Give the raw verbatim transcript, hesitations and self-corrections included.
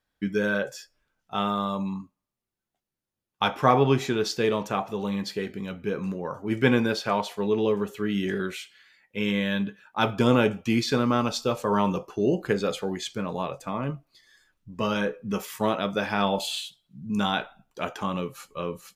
that um, I probably should have stayed on top of the landscaping a bit more. We've been in this house for a little over three years, and I've done a decent amount of stuff around the pool because that's where we spend a lot of time. But the front of the house, not a ton of, of